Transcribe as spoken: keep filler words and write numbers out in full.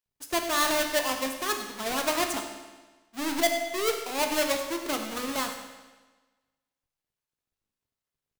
पुस्तकालयको अवस्था भयावह छ। यो यति अव्यवस्थित र मैला